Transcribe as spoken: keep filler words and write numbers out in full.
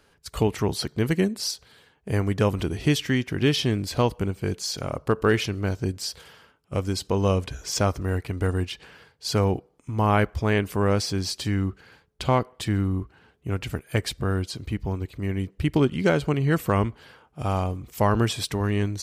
its cultural significance, and we delve into the history, traditions, health benefits, uh, preparation methods of this beloved South American beverage. So my plan for us is to talk to, you know, different experts and people in the community, people that you guys want to hear from, um, farmers, historians,